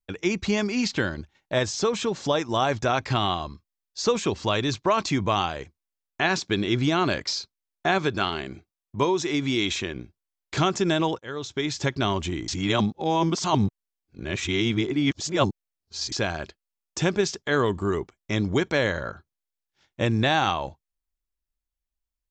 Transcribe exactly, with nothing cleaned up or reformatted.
at eight p m Eastern at social flight live dot com. Social Flight is brought to you by Aspen Avionics, Avidyne, Bose Aviation, Continental Aerospace Technologies, C S A T, Tempest Aero Group, and Whip Air. And now,